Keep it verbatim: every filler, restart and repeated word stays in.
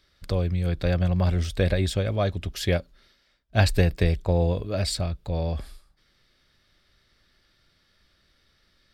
toimijoita ja meillä on mahdollisuus tehdä isoja vaikutuksia. S T T K, S A K,